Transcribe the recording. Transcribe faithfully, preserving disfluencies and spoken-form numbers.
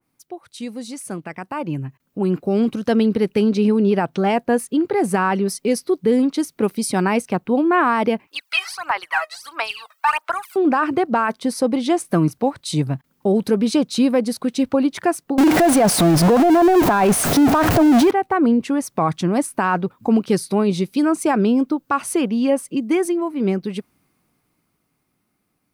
Esportivos de Santa Catarina. O encontro também pretende reunir atletas, empresários, estudantes, profissionais que atuam na área e personalidades do meio para aprofundar debates sobre gestão esportiva. Outro objetivo é discutir políticas públicas e ações governamentais que impactam diretamente o esporte no estado, como questões de financiamento, parcerias e desenvolvimento de